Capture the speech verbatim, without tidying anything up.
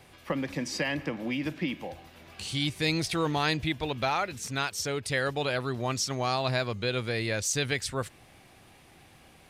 from the consent of we the people. Key things to remind people about. It's not so terrible to every once in a while have a bit of a uh, civics ref-